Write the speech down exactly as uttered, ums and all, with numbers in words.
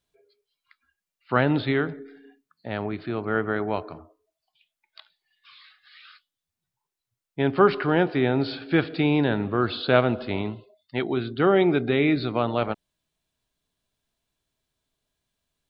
friends here, and we feel very, very welcome. In First Corinthians fifteen and verse seventeen, it was during the days of unleavened